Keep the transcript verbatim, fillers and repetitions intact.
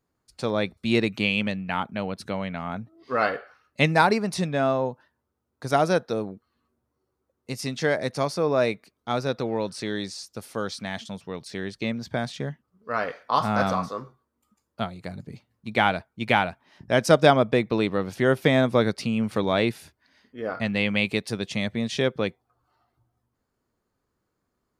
to like be at a game and not know what's going on. Right. And not even to know, because I was at the, it's inter- It's also like, I was at the World Series, the first Nationals World Series game this past year. Right. Awesome. That's um, awesome. Oh, you gotta be. You gotta. You gotta. That's something I'm a big believer of. If you're a fan of like a team for life, yeah, and they make it to the championship, like,